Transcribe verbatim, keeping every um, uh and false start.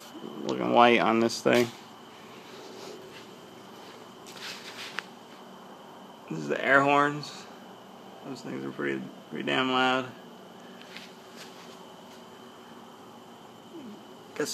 looking light on this thing. This is the air horns. Those things are pretty, pretty damn loud.